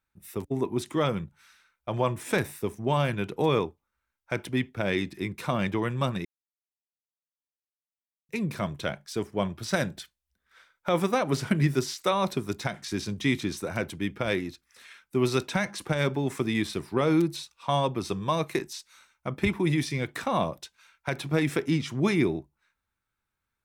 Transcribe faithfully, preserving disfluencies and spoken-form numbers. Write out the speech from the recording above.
of all that was grown, and one-fifth of wine and oil had to be paid in kind or in money. Income tax of one percent. However, that was only the start of the taxes and duties that had to be paid. There was a tax payable for the use of roads, harbours and markets, and people using a cart had to pay for each wheel.